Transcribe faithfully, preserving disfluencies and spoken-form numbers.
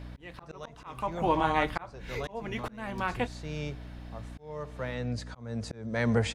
เนี่ยครับเราต้องพาครอบครัวมาไงครับเพราะวันนี้คุณนายมาแค่